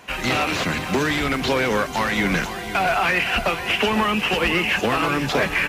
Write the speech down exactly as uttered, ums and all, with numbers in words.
Yeah, I'm sorry. Were you an employee or are you now? Uh, I, a former employee. Former um, employee.